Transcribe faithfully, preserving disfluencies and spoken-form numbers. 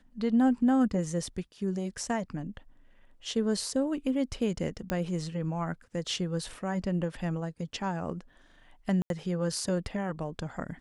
did not notice this peculiar excitement. She was so irritated by his remark that she was frightened of him like a child, and that he was so terrible to her.